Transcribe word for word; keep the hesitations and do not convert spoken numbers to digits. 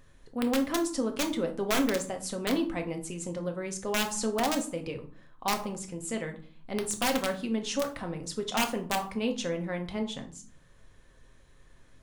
When one comes to look into it, the wonder is that so many pregnancies and deliveries go off so well as they do, all things considered, and in spite of our human shortcomings, which often balk nature in her intentions.